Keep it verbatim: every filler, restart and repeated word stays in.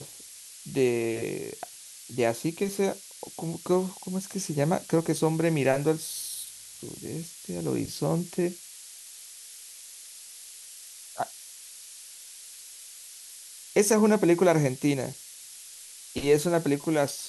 de, de así que sea, ¿cómo, cómo- cómo es que se llama? Creo que es hombre mirando al sureste, al horizonte. Ah, esa es una película argentina y es una película